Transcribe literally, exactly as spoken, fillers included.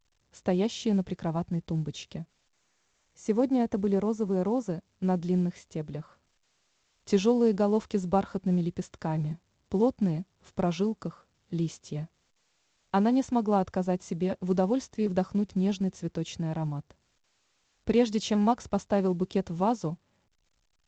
стоящие на прикроватной тумбочке. Сегодня это были розовые розы на длинных стеблях. Тяжелые головки с бархатными лепестками, плотные, в прожилках, листья. Она не смогла отказать себе в удовольствии вдохнуть нежный цветочный аромат. Прежде чем Макс поставил букет в вазу,